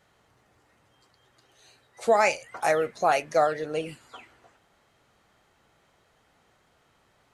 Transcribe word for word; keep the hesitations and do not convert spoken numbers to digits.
"Quiet," I replied guardedly.